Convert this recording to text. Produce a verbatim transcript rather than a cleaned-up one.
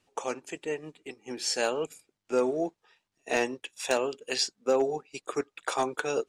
confident in himself, though, and felt as though he could conquer